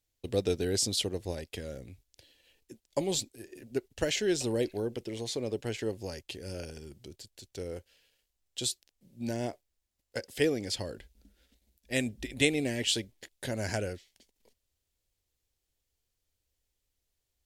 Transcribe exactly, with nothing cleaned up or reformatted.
the brother, there is some sort of like, um, almost the pressure is the right word, but there's also another pressure of like, uh, just not failing as hard. And Danny and I actually kind of had a